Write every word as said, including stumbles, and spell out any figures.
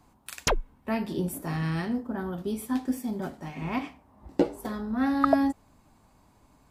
ragi instan kurang lebih satu sendok teh sama